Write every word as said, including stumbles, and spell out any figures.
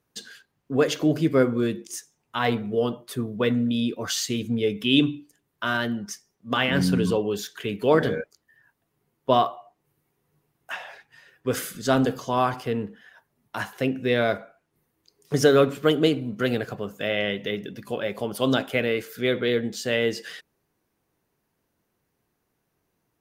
which goalkeeper would I want to win me or save me a game? And my answer mm. is always Craig Gordon. Yeah. But with Zander Clark, and I think they're is that I'll bring maybe bring in a couple of uh, the, the, the uh, comments on that. Kenny Fairbairn says